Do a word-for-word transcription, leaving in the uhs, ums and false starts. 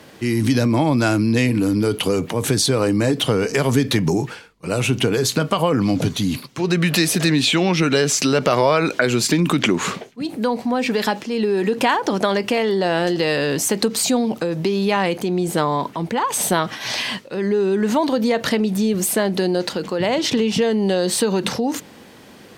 Et évidemment, on a amené le, notre professeur et maître Hervé Thébault. Voilà, je te laisse la parole, mon petit. Pour débuter cette émission, je laisse la parole à Jocelyne Couteloup. Oui, donc moi, je vais rappeler le, le cadre dans lequel euh, le, cette option euh, B I A a été mise en, en place. Le, le vendredi après-midi, au sein de notre collège, les jeunes se retrouvent